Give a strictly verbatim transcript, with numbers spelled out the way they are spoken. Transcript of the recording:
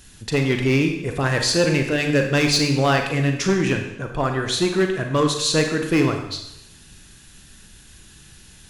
Continued he, if I have said anything that may seem like an intrusion upon your secret and most sacred feelings,